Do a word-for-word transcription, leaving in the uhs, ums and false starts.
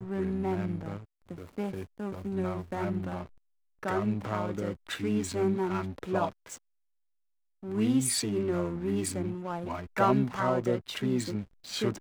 remember the fifth of November, gunpowder, treason and plot. We see no reason why gunpowder treason should